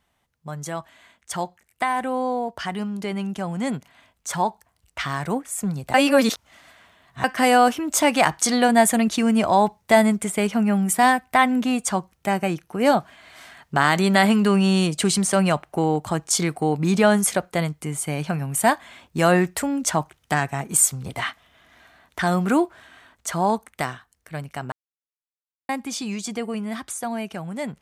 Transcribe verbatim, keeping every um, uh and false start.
먼저 적다로 발음되는 경우는 적다로 씁니다. 아이고, 악하여 힘차게 앞질러 나서는 기운이 없다는 뜻의 형용사 딴기 적다가 있고요. 말이나 행동이 조심성이 없고 거칠고 미련스럽다는 뜻의 형용사 열퉁적다가 있습니다. 다음으로 적다, 그러니까 말이라는 뜻이 유지되고 있는 합성어의 경우는